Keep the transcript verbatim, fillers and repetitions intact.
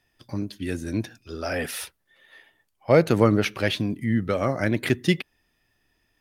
Und wir sind live. Heute wollen wir sprechen über eine Kritik